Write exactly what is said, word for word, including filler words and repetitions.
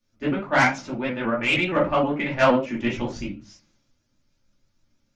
Democrats to win the remaining Republican-held judicial seats.